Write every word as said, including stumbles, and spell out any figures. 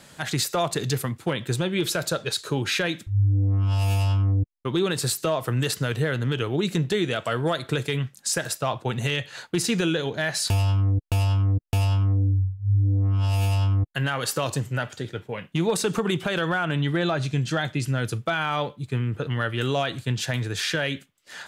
actually start at a different point, because maybe we've set up this cool shape, but we want it to start from this node here in the middle. Well, we can do that by right clicking, set start point here. We see the little S, and now it's starting from that particular point. You've also probably played around and you realize you can drag these nodes about, you can put them wherever you like, you can change the shape.